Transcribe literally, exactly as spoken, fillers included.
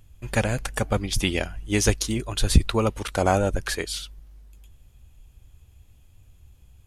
Encarat cap a migdia i és aquí on se situa la portalada d'accés.